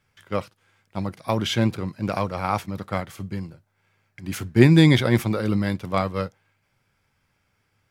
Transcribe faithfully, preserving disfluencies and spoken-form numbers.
kracht, namelijk het oude centrum en de oude haven met elkaar te verbinden. En die verbinding is een van de elementen waar we